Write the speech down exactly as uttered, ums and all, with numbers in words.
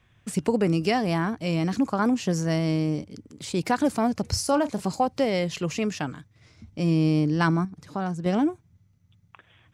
סיפור בניגריה, אנחנו קראנו שזה, שיקח לפנות את הפסולת לפחות שלושים שנה. למה? את יכולה להסביר לנו?